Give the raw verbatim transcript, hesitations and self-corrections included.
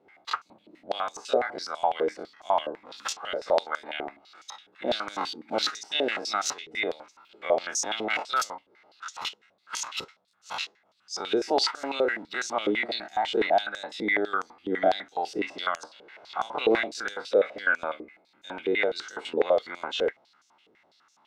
while the track is always a hard press all the way down. And when, when it's in, it's not a big deal. But when it's down like so, so this little spring-loaded gizmo, you can actually add that to your, your Magpul C T Rs. I'll put a link to their stuff here in the, in the video description below if you want to check